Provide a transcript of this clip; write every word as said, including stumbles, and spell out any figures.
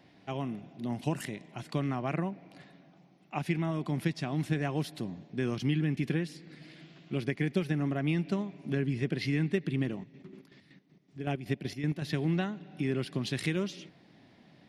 Aragón, don Jorge Azcón Navarro, ha firmado con fecha once de agosto de dos mil veintitrés los decretos de nombramiento del vicepresidente primero, de la vicepresidenta segunda y de los consejeros